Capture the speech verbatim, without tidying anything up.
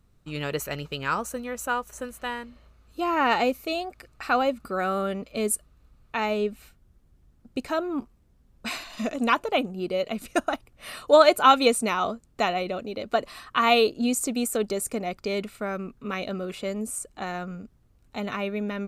You notice anything else in yourself since then? Yeah, I think how I've grown is I've become, not that I need it, I feel like, well, it's obvious now that I don't need it, but I used to be so disconnected from my emotions. Um, and I remember